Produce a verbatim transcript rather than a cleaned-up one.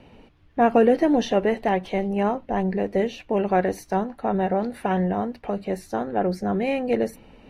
مقالات مشابه در کنیا، بنگلادش، بلغارستان، کامرون، فنلاند، پاکستان و روزنامه انگلستان